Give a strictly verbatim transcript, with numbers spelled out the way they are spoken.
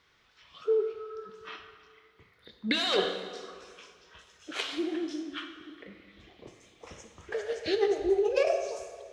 Blue.